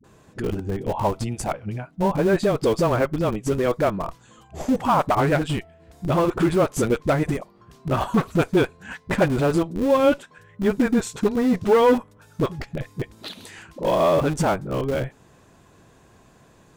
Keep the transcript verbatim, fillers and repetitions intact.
隔着这个哦，好精彩！你看哦，还在笑，走上来还不知道你真的要干嘛，呼啪打下去，然后 Chris Rock 整个呆掉，然后那个看着他说 What you did this to me, bro? OK， 哇，很惨 OK。